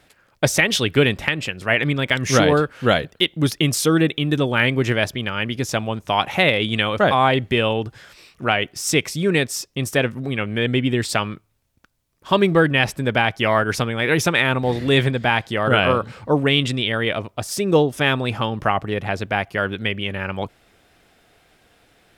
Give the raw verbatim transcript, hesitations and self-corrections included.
essentially good intentions, right? I mean, like, I'm sure right, right. it was inserted into the language of S B nine because someone thought, hey, you know, if right. I build, right, six units instead of, you know, maybe there's some hummingbird nest in the backyard or something like that, or some animals live in the backyard right. or, or range in the area of a single family home property that has a backyard that maybe an animal